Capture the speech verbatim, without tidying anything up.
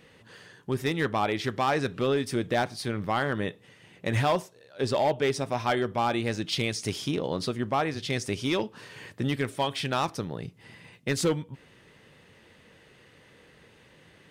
within your body. It's your body's ability to adapt to an environment. And health is all based off of how your body has a chance to heal. And so if your body has a chance to heal, then you can function optimally. And so